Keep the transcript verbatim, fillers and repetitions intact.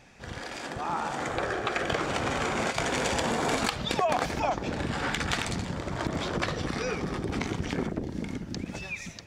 Oh, fuck! Dude. Just...